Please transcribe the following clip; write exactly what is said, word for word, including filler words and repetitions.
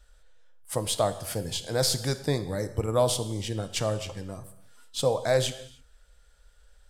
from start to finish. And that's a good thing, right? But it also means you're not charging enough. So as you